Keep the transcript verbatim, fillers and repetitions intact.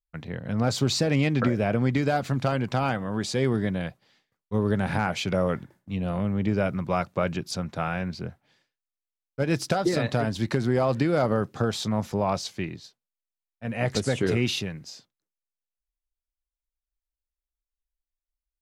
here, unless we're setting in to right. do that. And we do that from time to time, where we say we're going to, where we're going to hash it out, you know, and we do that in the black budget sometimes. But it's tough yeah, sometimes it's, because we all do have our personal philosophies and expectations.